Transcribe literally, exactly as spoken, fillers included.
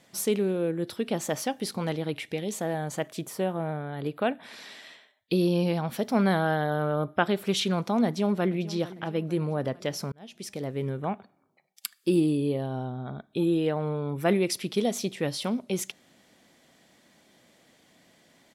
C'est le, le truc à sa sœur, puisqu'on allait récupérer sa, sa petite sœur euh, à l'école. Et en fait, on n'a pas réfléchi longtemps, on a dit on va lui dire avec des mots adaptés à son âge, puisqu'elle avait neuf ans. Et, euh, et on va lui expliquer la situation. Et ce